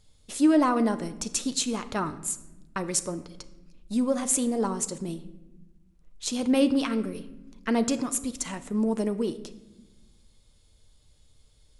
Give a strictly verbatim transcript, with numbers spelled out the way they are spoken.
"If you allow another to teach you that dance," I responded, "you will have seen the last of me." She had made me angry, and I did not speak to her for more than a week.